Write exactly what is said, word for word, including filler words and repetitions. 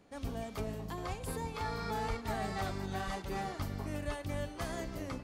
Hai sayang menanam lada kerana